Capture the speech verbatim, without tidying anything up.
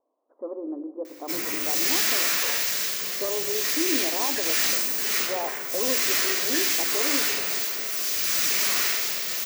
все время где-то кому-то недовнятого, то разреши мне радоваться за русских людей, которые